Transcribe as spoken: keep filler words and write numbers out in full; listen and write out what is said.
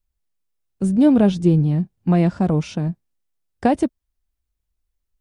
С днем рождения, моя хорошая. Катя